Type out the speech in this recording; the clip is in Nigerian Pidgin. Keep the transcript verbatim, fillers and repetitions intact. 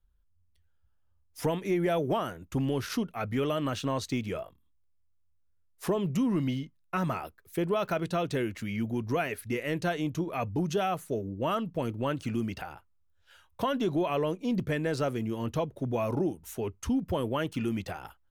From Area one to Moshood Abiola National Stadium. From Durumi, Amak, Federal Capital Territory, you go drive, they enter into Abuja for one point one kilometer. Con they go along Independence Avenue on top Kubwa Road for two point one kilometer.